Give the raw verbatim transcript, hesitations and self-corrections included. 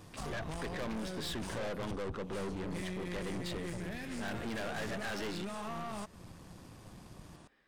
yeah, becomes the superb Ongogoblodium, which we'll get into. Um, you know, as, as is